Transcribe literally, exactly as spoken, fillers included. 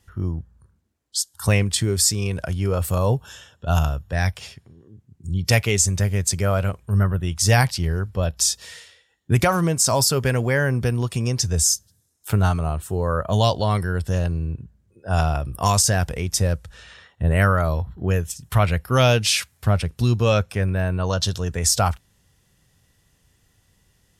who claimed to have seen a U F O uh, back decades and decades ago. I don't remember the exact year, but the government's also been aware and been looking into this phenomenon for a lot longer than um, OSAP, A T I P, and Arrow, with Project Grudge, Project Blue Book, and then allegedly they stopped